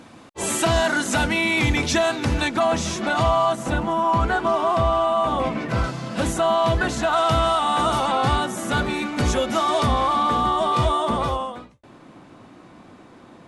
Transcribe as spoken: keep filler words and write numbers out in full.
سرزمینی که نگاش به آسمون ما حسابش از زمین جدا